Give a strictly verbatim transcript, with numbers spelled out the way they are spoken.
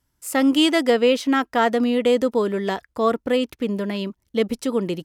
സംഗീത ഗവേഷണ അക്കാദമിയുടേതുപോലുള്ള കോർപ്പറേറ്റ് പിന്തുണയും ലഭിച്ചുകൊണ്ടിരിക്കുന്നു.